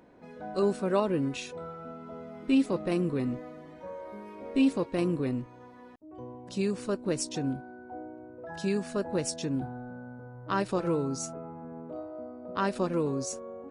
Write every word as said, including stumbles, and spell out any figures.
O for orange. P for penguin. P for penguin. Q for question. Q for question. I for rose. I for rose.